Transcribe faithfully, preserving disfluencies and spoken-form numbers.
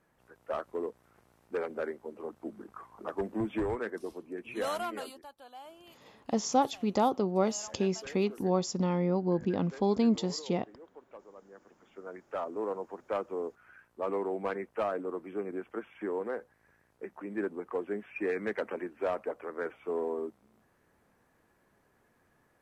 spettacolo deve andare incontro al pubblico. La conclusione è che dopo dieci anni... As such, we doubt the worst-case trade war scenario will be unfolding just yet. Io ho portato la mia professionalità, loro hanno portato la loro umanità e il loro bisogno di espressione, e quindi le due cose insieme, catalizzate attraverso